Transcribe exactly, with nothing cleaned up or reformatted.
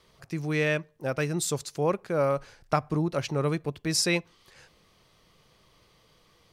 aktivuje tady ten soft fork, Taproot a Schnorrovy podpisy.